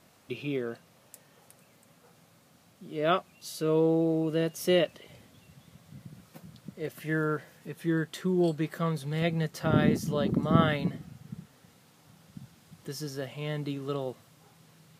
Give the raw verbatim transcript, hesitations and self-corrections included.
here. Yeah, so that's it. If your if your tool becomes magnetized like mine, this is a handy little